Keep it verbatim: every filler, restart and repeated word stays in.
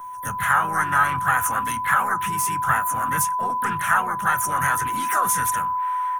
The Power nine platform, the Power P C platform, this open Power platform has an ecosystem.